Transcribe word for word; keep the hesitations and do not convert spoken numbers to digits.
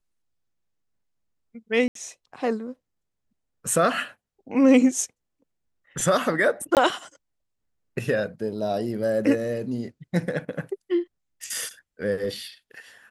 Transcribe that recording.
ماشي حلو. صح. ماشي. صح بجد. صح. يا دي اللعيبة يا داني. ماشي.